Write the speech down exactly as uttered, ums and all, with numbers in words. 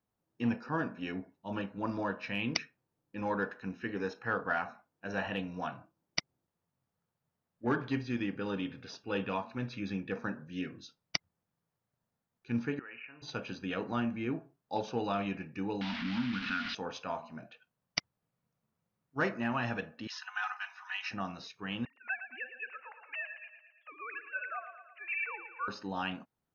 In the current view, I'll make one more change in order to configure this paragraph as a heading one. Word gives you the ability to display documents using different views. Configurations such as the outline view also allow you to do a lot more with that source document. Right now I have a decent amount of information on the screen. First line.